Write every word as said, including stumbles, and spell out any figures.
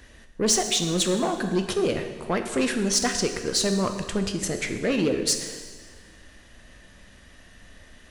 Reception was remarkably clear, quite free from the static that so marked the twentieth century radios.